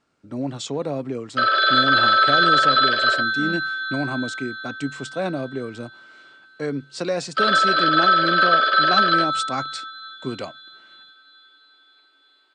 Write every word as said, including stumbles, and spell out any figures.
Nogen har sorte oplevelser, nogen har kærlighedsoplevelser som dine, nogen har måske bare dybt frustrerende oplevelser. Øhm, så lad os i stedet sige, at det er en langt mindre, langt mere abstrakt guddom.